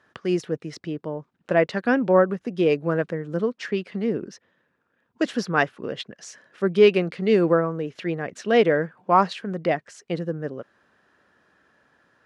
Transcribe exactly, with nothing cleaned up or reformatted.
pleased with these people that I took on board with the gig one of their little tree canoes, which was my foolishness, for gig and canoe were only three nights later washed from the decks into the middle of